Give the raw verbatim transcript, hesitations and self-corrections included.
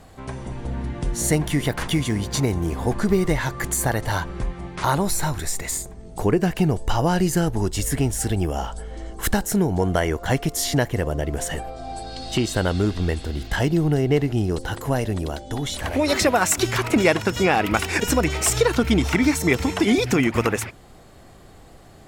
せんきゅうひゃくきゅうじゅういちねんに北米で発掘されたアロサウルスです。これだけのパワーリザーブを実現するにはふたつの問題を解決しなければなりません。小さなムーブメントに大量のエネルギーを蓄えるにはどうしたらいい？翻訳者は好き勝手にやる時があります。つまり好きな時に昼休みを取っていいということです。